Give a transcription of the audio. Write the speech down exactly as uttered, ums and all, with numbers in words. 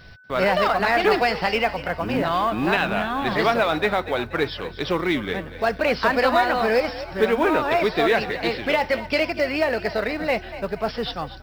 Vale. De comer, no, no pueden salir a comprar comida. No, nada. No, le llevas la bandeja cual preso. Es horrible. Bueno, ¿cuál preso? Pero tomado... bueno, pero es... Pero, pero bueno, no te fuiste de viaje. Eh, espérate, ¿querés que te diga lo que es horrible? Lo que pasé yo.